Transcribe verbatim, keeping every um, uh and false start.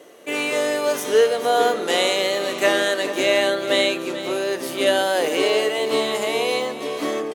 You was looking for a man, the kind of gal make you put your head in your hand.